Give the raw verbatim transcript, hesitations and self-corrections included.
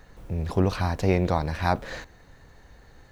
คุณลูกค้าใจเย็นก่อนนะครับ